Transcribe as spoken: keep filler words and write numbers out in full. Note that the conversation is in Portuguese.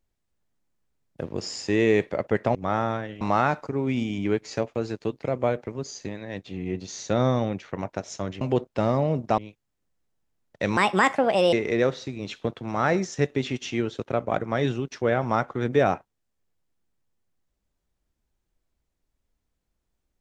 É você apertar um ma- macro e o Excel fazer todo o trabalho para você, né? De edição, de formatação, de um botão. Dá... É, ma- macro, ele... ele é o seguinte: quanto mais repetitivo o seu trabalho, mais útil é a macro V B A.